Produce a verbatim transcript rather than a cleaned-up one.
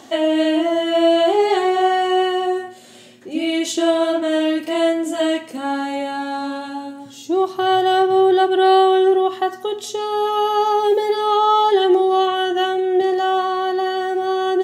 هشام الكنزكايا شو حلب الأبرى والروح القدس من